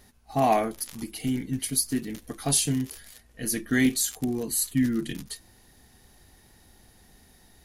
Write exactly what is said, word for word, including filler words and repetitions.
Hart became interested in percussion as a grade school student.